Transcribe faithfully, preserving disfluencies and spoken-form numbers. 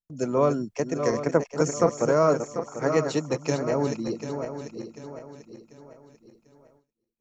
اللي هو الكاتب كان كتب قصة بطريقة حاجة تشدك كده من أول دقيقة.